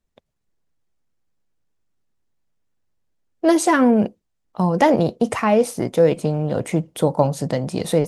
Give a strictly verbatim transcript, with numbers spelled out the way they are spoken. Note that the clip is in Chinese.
那像哦，但你一开始就已经有去做公司登记了所以